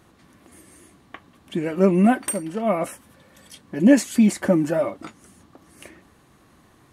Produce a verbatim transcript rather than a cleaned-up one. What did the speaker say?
See, that little nut comes off, and this piece comes out.